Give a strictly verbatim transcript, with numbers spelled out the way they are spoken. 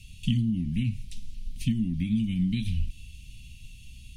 fjerde, fjerde november.